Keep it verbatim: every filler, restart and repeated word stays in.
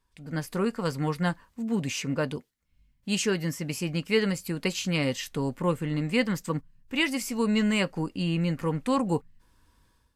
Трудоустройка возможна в будущем году. Еще один собеседник «Ведомости» уточняет, что профильным ведомствам, прежде всего Минэку и Минпромторгу,